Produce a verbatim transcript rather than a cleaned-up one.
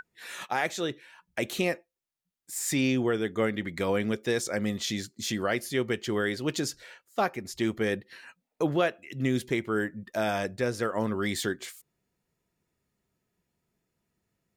I actually, I can't see where they're going to be going with this. I mean, she's she writes the obituaries, which is fucking stupid. What newspaper uh, does their own research?